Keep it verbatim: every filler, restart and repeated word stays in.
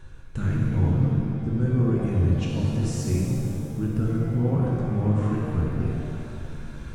Time on, the memory image of this scene returned more and more frequently.